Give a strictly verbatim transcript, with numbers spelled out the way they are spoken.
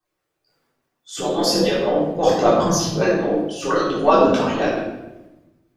Son enseignement porta principalement sur le droit notarial.